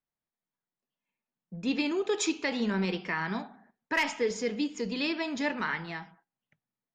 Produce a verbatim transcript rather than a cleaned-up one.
Divenuto cittadino americano, presta il servizio di leva in Germania.